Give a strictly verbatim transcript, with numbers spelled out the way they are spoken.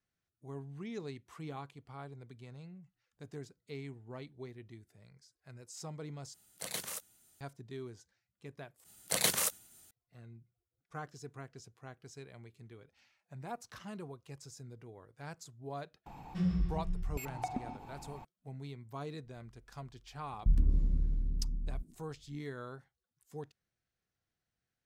we're really preoccupied in the beginning that there's a right way to do things and that somebody must have to do is get that and practice it, practice it, practice it, and we can do it. And that's kind of what gets us in the door. That's what brought the programs together. That's what, when we invited them to come to CHOP that first year, fourteen